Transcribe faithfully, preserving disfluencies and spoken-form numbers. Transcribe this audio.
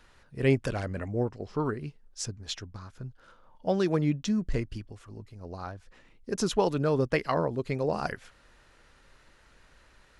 "It ain't that I'm in a mortal hurry," said Mister Boffin. "Only when you do pay people for looking alive, it's as well to know that they are looking alive."